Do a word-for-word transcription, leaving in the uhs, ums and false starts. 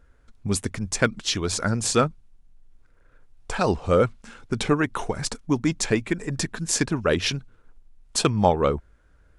was the contemptuous answer. "Tell her that her request will be taken into consideration tomorrow."